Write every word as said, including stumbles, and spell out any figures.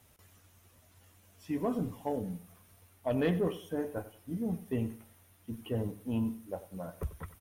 She wasn't home; a neighbor said that he didn't think he came in last night.